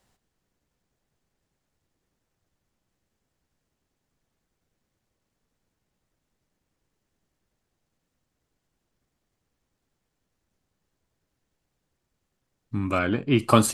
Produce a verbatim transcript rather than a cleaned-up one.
Vale. ¿Y